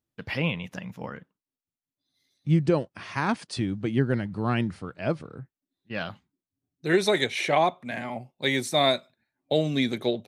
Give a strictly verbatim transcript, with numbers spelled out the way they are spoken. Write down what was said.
to pay anything for it. You don't have to, but you're going to grind forever. Yeah. There's like a shop now. Like it's not only the gold